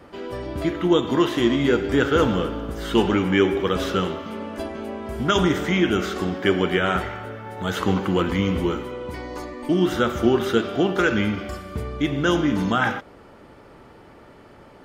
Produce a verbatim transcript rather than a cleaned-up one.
que tua grosseria derrama sobre o meu coração. Não me firas com teu olhar, mas com tua língua. Usa a força contra mim e não me mate.